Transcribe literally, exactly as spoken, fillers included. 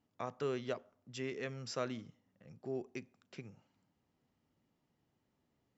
Arthur Yap J M Sali and Goh Eck Kheng